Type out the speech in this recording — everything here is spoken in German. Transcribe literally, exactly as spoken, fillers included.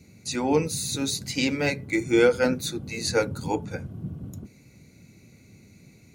Navigationssysteme gehören zu dieser Gruppe.